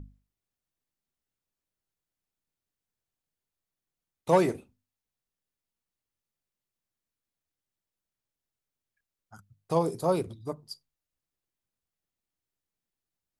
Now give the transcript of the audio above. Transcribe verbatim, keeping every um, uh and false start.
طاير. طاير طاير بالظبط.